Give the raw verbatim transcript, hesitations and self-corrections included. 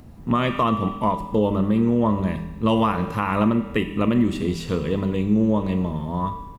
ไม่ตอนผมออกตัวมันไม่ง่วงไงระหว่างทางแล้วมันติดแล้วมันอยู่เฉยๆมันเลยง่วงไงหมอ